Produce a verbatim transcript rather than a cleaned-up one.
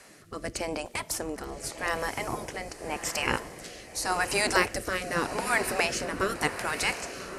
of attending Epsom Girls Drama in Auckland next year. So if you'd like to find out more information about that project,